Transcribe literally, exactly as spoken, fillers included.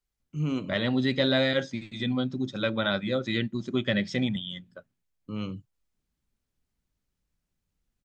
हम्म। पहले मुझे क्या लगा यार, सीजन वन तो कुछ अलग बना दिया और सीजन टू से कोई कनेक्शन ही नहीं है इनका। हम्म।